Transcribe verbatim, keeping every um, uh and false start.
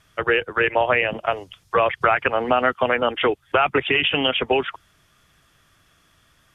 a Ray, Ray Mahay and, and Ross Bracken and Manor Cunningham. So the application, I suppose,